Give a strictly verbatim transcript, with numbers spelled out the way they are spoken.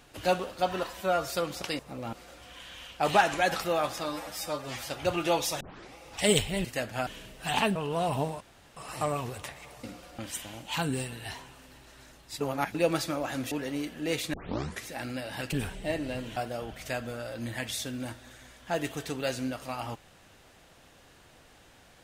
قبل قبل اقتضاء الصراط المستقيم الله أو بعد بعد اقتضاء الصراط المستقيم قبل الجواب الصحيح. إيه الكتاب هذا الحمد لله عرفتك الحمد لله. سواء اليوم أسمع واحد مشغول يعني ليش عن هالكتاب هذا وكتاب منهاج السنة، هذه كتب لازم نقرأها.